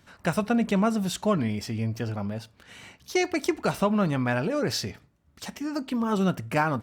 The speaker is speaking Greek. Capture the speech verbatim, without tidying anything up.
καθόταν και μάζευε σκόνη σε γενικές γραμμές. Και εκεί που καθόμουν μια μέρα, λέω ρε εσύ, γιατί δεν δοκιμάζω να την κάνω